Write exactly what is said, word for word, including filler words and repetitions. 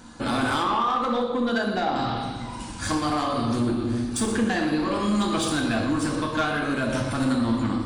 അവനാകെ നോക്കുന്നത് എന്താ? ചുരുക്കുണ്ടായാൽ മതി, വേറൊന്നും പ്രശ്നമില്ല. നമ്മൾ ചെറുപ്പക്കാരുടെ ഒരു അധപ്പതനം നോക്കണം.